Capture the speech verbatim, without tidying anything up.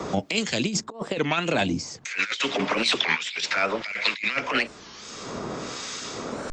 En Jalisco, Germán Rallis. Nuestro compromiso con nuestro Estado para continuar con el